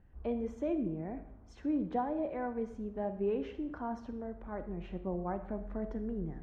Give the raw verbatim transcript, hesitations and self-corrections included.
In the same year, Sri Jaya Air received Aviation Customer Partnership Award from Pertamina.